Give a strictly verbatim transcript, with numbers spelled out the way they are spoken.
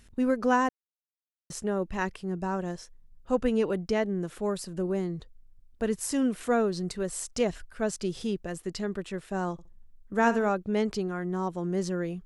We were glad of the snow packing about us, hoping it would deaden the force of the wind, but it soon froze into a stiff, crusty heap as the temperature fell, rather augmenting our novel misery.